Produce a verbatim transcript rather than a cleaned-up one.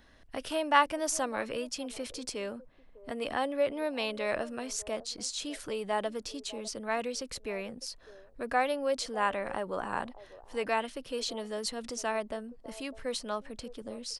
I came back in the summer of eighteen fifty-two, and the unwritten remainder of my sketch is chiefly that of a teacher's and writer's experience, regarding which latter I will add, for the gratification of those who have desired them, a few personal particulars.